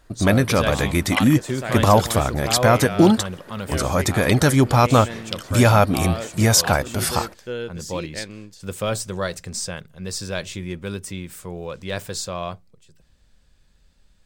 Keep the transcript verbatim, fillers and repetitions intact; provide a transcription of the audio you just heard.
Manager bei der G T Ü, Gebrauchtwagenexperte und unser heutiger Interviewpartner. Wir haben ihn via Skype befragt.